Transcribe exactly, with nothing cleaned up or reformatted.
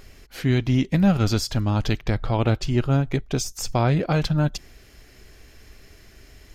Für die innere Systematik der Chordatiere gibt es zwei Alternativen.